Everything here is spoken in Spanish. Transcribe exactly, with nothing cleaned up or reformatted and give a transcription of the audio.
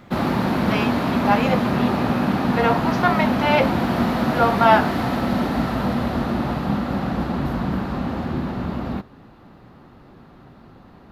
de identificar y definir. Pero justamente lo más...